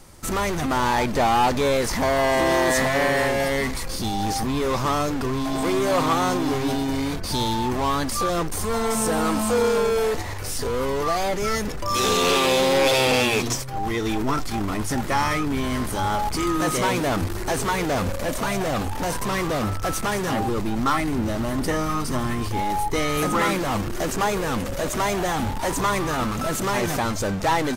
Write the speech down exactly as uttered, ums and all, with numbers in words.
My dog is hurt. He's hurt. He's real hungry. Real hungry. He wants some food. Some food. So let him eat. Really want to mine some diamonds up today. Let's mine them. Let's mine them. Let's mine them. Let's mine them. Let's mine them. I will be mining them until I hit day. Let's mine them. Let's mine them. Let's mine them. Let's mine them. Let's mine them. I found some diamonds.